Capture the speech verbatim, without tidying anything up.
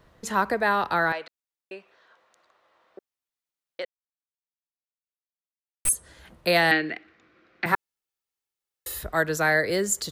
We talk about our identity and how our desire is to